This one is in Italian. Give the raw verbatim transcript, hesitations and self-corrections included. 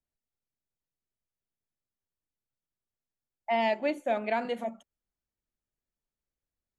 Eh, questo è un grande fattore.